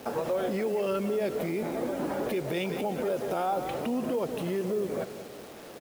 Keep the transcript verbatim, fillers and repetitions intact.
E o AME aqui, que vem completar tudo aquilo